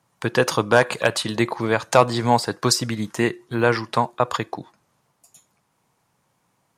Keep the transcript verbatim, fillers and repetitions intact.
Peut-être Bach a-t-il découvert tardivement cette possibilité, l'ajoutant après coup.